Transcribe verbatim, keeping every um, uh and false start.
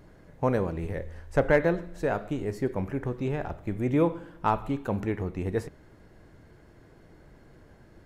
होने वाली है। सबटाइटल से आपकी एसईओ कंप्लीट होती है, आपकी वीडियो आपकी कंप्लीट होती है। जैसे